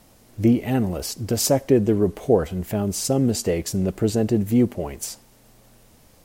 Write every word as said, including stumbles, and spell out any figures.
The analyst dissected the report and found some mistakes in the presented viewpoints.